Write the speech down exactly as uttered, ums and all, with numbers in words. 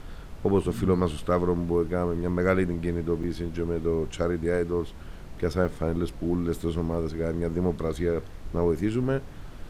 Όπως ο φίλος μας ο Σταύρο που έκαμε μια μεγάλη την κινητοποίηση και με το Charity Idols πιάσαμε φανέλες που όλες τις ομάδες έκαναν μια δημοπρασία να βοηθήσουμε.